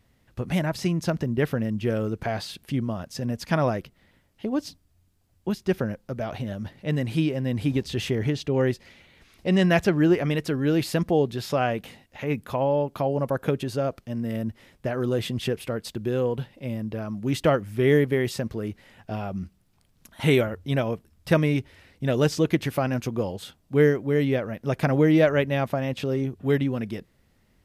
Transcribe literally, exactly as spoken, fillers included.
But man, I've seen something different in Joe the past few months, and it's kind of like, hey, what's what's different about him? And then he and then he gets to share his stories. And then that's a really, I mean, it's a really simple, just like, hey, call call one of our coaches up, and then that relationship starts to build. And um, we start very, very simply, um, hey, our, you know, tell me, you know, let's look at your financial goals. Where where are you at right? Like, kind of where are you at right now financially? Where do you want to get?